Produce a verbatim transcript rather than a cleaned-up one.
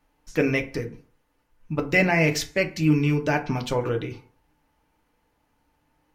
connected. But then I expect you knew that much already.